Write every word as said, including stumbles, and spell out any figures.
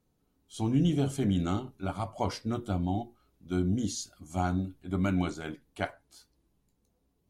Son univers féminin la rapproche notamment de Miss Vann et de Mademoiselle Cat.